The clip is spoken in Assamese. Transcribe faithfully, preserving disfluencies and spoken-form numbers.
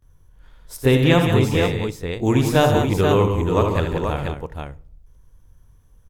ষ্টেডিয়াম হৈছে ওড়িশা হকী দলৰ ঘৰুৱা খেলপথাৰ।